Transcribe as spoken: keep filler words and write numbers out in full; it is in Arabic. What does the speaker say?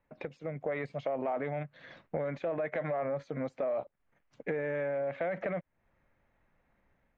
لبسهم كويس ما شاء الله عليهم، وان شاء الله يكملوا على نفس المستوى. آه، خلينا نتكلم